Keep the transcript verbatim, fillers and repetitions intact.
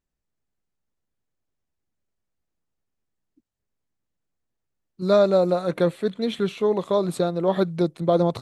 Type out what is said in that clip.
لا لا لا كفتنيش للشغل خالص، يعني الواحد بعد ما